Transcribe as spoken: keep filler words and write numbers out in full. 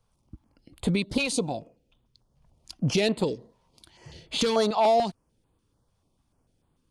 to be peaceable, gentle, showing all